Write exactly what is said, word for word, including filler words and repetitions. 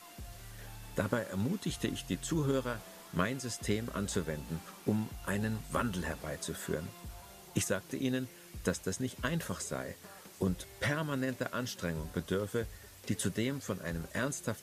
Dabei ermutigte ich die Zuhörer, mein System anzuwenden, um einen Wandel herbeizuführen. Ich sagte ihnen, dass das nicht einfach sei und permanente Anstrengung bedürfe, die zudem von einem ernsthaft